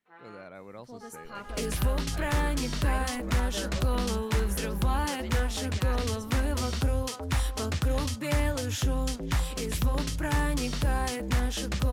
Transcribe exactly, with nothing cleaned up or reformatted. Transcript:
That I would also say like... И звук проникает в наши головы, взрывает наши головы вокруг, вокруг белый шум. И звук проникает в наши головы.